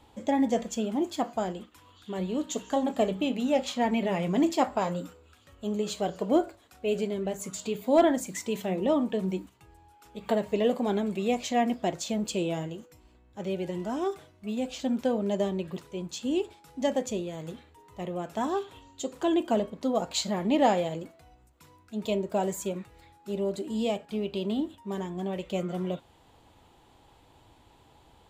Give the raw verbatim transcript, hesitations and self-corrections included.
చిత్రాన్ని జత చేయమని చెప్పాలి మరియు చుక్కలను కలిపి వి అక్షరాన్ని రాయమని చెప్పాలి. English work book page number sixty four and sixty ఫైవ్లో ఉంటుంది. ఇక్కడ పిల్లలకు మనం వి అక్షరాన్ని పరిచయం చేయాలి. అదేవిధంగా వి అక్షరంతో ఉన్నదాన్ని గుర్తించి జత చేయాలి. తరువాత చుక్కల్ని కలుపుతూ అక్షరాన్ని రాయాలి. ఇంకెందుకు ఆలస్యం, ఈరోజు ఈ యాక్టివిటీని మన అంగన్వాడీ కేంద్రంలో